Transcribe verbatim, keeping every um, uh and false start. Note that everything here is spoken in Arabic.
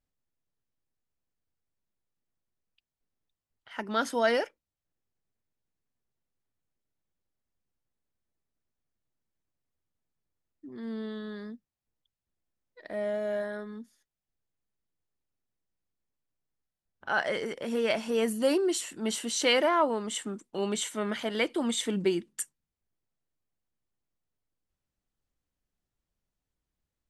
حجمها صغير. مم. أم... آه، هي هي ازاي مش مش في الشارع ومش في ومش في محلات ومش في البيت؟